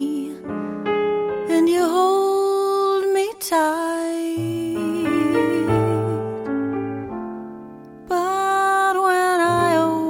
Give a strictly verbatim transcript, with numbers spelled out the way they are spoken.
and you hold me tight. But when I